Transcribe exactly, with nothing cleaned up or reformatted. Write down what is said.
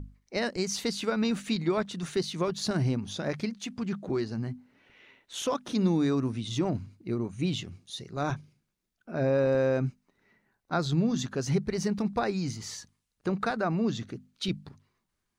É, esse festival é meio filhote do Festival de Sanremo, é aquele tipo de coisa, né? Só que no Eurovision, Eurovision, sei lá, uh, as músicas representam países. Então, cada música, tipo,